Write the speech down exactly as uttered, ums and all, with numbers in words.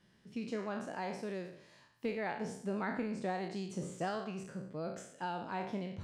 future, once I sort of figure out this, the marketing strategy to sell these cookbooks, um, I can